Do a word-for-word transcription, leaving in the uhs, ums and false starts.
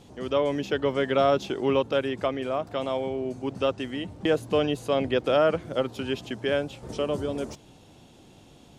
I udało mi się go wygrać u Loterii Kamila z kanału Budda T V. Jest to Nissan G T R R trzydzieści pięć, przerobiony.